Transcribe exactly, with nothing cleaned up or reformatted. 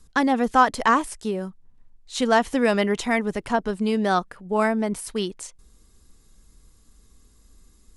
I never thought to ask you." She left the room and returned with a cup of new milk, warm and sweet.